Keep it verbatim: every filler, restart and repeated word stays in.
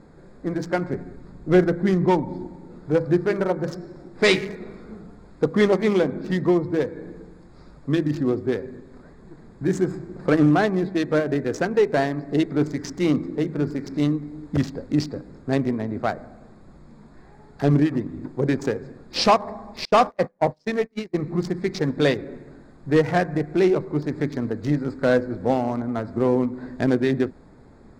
in this country, where the Queen goes, the defender of the faith, the Queen of England, she goes there. Maybe she was there. This is from in my newspaper, dated Sunday Times, April sixteenth, April sixteenth, Easter, Easter, nineteen ninety-five. I'm reading what it says. Shock, shock at obscenities in crucifixion play. They had the play of crucifixion, that Jesus Christ is born and has grown, and at the age of